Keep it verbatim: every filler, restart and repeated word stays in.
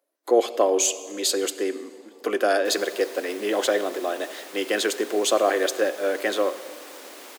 kohtaus, missä justiin tuli tämä esimerkki, että niin, niin onko se englantilainen, niin Kenzo justiin puhuu Sarahille, ja sitten Kenzo